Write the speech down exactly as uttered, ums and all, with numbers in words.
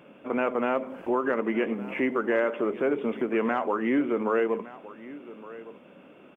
And up and up, we're going to be getting cheaper gas for the citizens because the amount we're using, we're able to.